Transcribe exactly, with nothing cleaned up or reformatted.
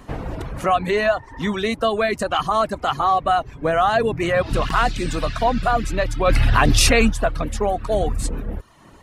From here, you lead the way to the heart of the harbor, where I will be able to hack into the compound's network and change the control codes.